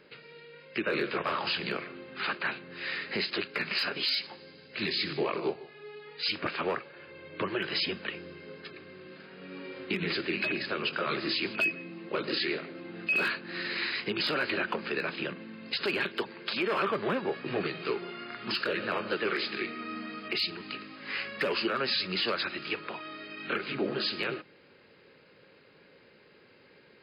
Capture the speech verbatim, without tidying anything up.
¿Qué tal el trabajo, señor? Fatal. Estoy cansadísimo. ¿Le sirvo algo? Sí, por favor. Ponme lo de siempre. Y en el satelital están los canales de siempre. ¿Cuál desea? Ah, emisoras de la Confederación. Estoy harto. Quiero algo nuevo. Un momento. Buscaré en la banda terrestre. Es inútil. Clausuraron esas emisoras hace tiempo. Recibo una señal